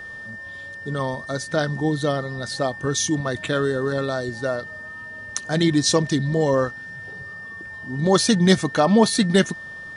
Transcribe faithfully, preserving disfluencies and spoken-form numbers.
You know, as time goes on and I start pursuing my career, I realized that I needed something more, more significant, more significant.